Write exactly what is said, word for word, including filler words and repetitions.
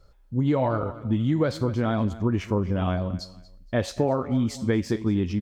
We are the U S Virgin Islands, British Virgin Islands, as far east basically as you